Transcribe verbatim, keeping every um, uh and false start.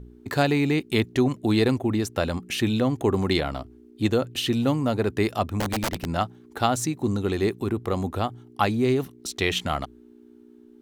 മേഘാലയയിലെ ഏറ്റവും ഉയരം കൂടിയ സ്ഥലം ഷില്ലോങ് കൊടുമുടിയാണ്, ഇത് ഷില്ലോങ് നഗരത്തെ അഭിമുഖീകരിക്കുന്ന ഖാസി കുന്നുകളിലെ ഒരു പ്രമുഖ ഐ എ എഫ് സ്റ്റേഷനാണ്.